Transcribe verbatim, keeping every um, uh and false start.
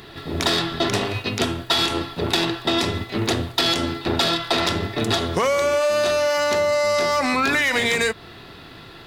Oh, I'm living in it.